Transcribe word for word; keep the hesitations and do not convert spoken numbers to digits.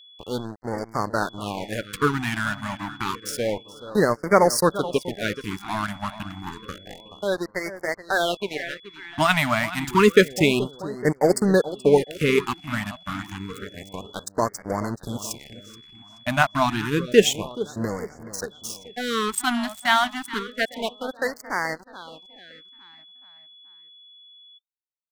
in Mortal Kombat and all. They have Terminator and RoboCop. So, you know, they've got all sorts of different I Ps already working in Mortal Kombat. Well, anyway, in twenty fifteen, an Ultimate four K upgraded version was released on Xbox One and P C. And that brought in an additional million sales. Ooh, some nostalgia from catching up for the first time.